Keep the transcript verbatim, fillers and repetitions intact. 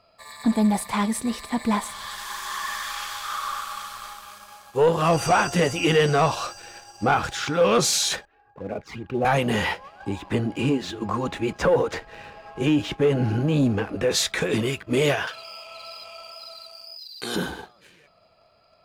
Und wenn das Tageslicht verblasst... Worauf wartet ihr denn noch? Macht Schluss oder zieht Leine. Ich bin eh so gut wie tot. Ich bin niemandes König mehr.